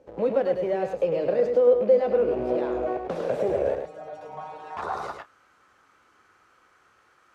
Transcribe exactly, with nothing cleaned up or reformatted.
muy parecidas en el resto de la provincia.